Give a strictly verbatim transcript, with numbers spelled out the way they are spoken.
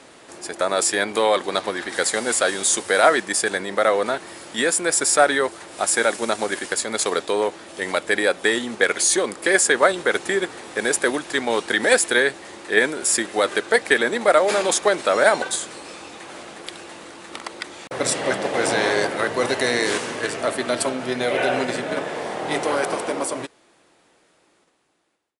Se están haciendo algunas modificaciones, hay un superávit, dice Lenín Barahona, y es necesario hacer algunas modificaciones, sobre todo en materia de inversión. ¿Qué se va a invertir en este último trimestre en Ciguatepeque? Lenín Barahona nos cuenta, veamos. El presupuesto, pues eh, recuerde que es, al final son dineros del municipio y todos estos temas son